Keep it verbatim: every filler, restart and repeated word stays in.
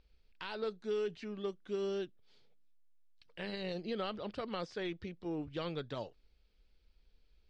I look good, you look good. And, you know, I'm, I'm talking about, say, people, young adult.